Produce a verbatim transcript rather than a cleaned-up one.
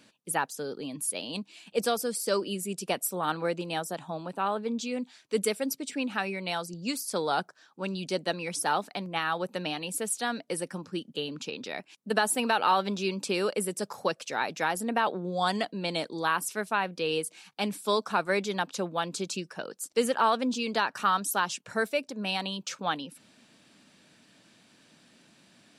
is absolutely insane. It's also so easy to get salon-worthy nails at home with Olive and June. The difference between how your nails used to look when you did them yourself and now with the Mani system is a complete game changer. The best thing about Olive and June too is it's a quick dry. Dries in about one minute, lasts for five days, and full coverage in up to one to two coats. Visit oliveandjune.com slash perfect Mani twenty.